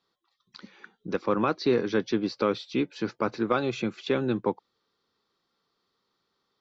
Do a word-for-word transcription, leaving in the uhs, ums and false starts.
Deformacje rzeczywistości przy wpatrywaniu się w ciemnym pokoju